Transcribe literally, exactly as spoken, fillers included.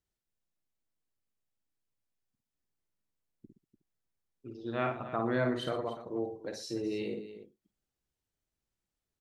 لا، طعمية مش أربع حروف بس.